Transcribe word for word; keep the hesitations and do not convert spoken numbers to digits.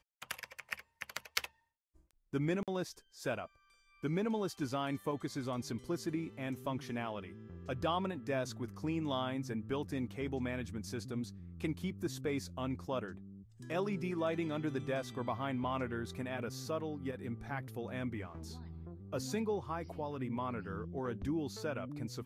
The minimalist setup. The minimalist design focuses on simplicity and functionality. A dominant desk with clean lines and built-in cable management systems can keep the space uncluttered. L E D lighting under the desk or behind monitors can add a subtle yet impactful ambiance. A single high-quality monitor or a dual setup can suffice.